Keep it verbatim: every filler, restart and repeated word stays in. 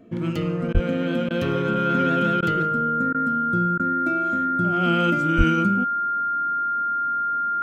Red as if